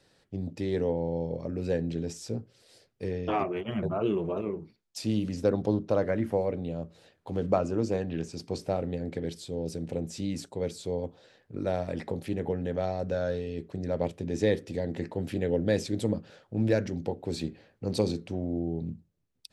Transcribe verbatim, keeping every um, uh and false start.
intero a Los Angeles. Ah, E, bene, bello, bello. sì, visitare un po' tutta la California come base Los Angeles e spostarmi anche verso San Francisco, verso la- il confine col Nevada e quindi la parte desertica, anche il confine col Messico, insomma, un viaggio un po' così. Non so se tu